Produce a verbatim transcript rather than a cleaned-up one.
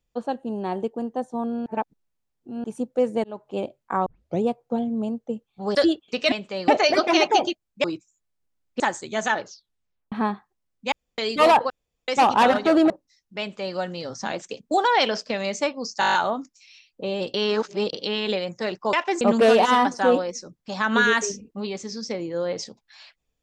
Pues, al final de cuentas son partícipes de lo que ahora hay actualmente. Bueno, sí, sí que te digo que, que, que, que ya sabes. Ajá. Ya te digo, no, pues, no, a ver, tú dime. Ven, te digo el mío, ¿sabes qué? Uno de los que me hubiese gustado eh, eh, fue el evento del COVID. Ya pensé que okay, nunca hubiese ah, pasado sí. eso, que jamás sí, sí. hubiese sucedido eso.